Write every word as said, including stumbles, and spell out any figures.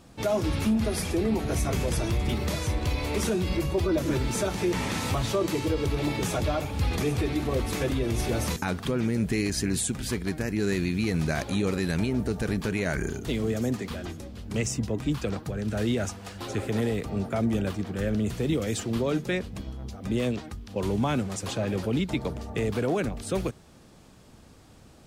Estados distintos tenemos que hacer cosas distintas. Eso es un poco el aprendizaje mayor que creo que tenemos que sacar de este tipo de experiencias. Actualmente es el subsecretario de Vivienda y Ordenamiento Territorial. Y obviamente que al mes y poquito, los cuarenta días, se genere un cambio en la titularidad del ministerio, es un golpe, también por lo humano, más allá de lo político. Eh, pero bueno, son cuestiones.